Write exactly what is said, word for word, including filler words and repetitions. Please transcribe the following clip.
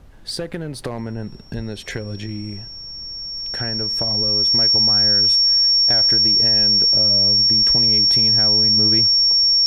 Second installment in, in this trilogy kind of follows Michael Myers after the end of the twenty eighteen Halloween movie.